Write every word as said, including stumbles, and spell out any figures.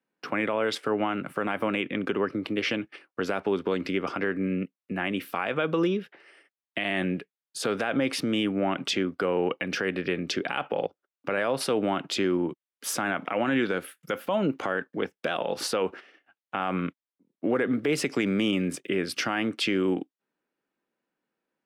twenty dollars for one for an iPhone eight in good working condition, whereas Apple was willing to give one hundred ninety-five dollars, I believe. And so that makes me want to go and trade it into Apple. But I also want to sign up. I want to do the the phone part with Bell. So um, what it basically means is trying to